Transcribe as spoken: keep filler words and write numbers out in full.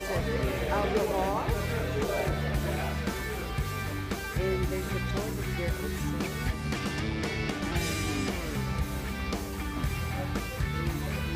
Aldo Ross. And there's a toilet there also.